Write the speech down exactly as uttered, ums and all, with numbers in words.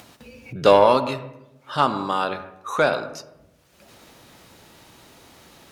Dag Hammarskjöld.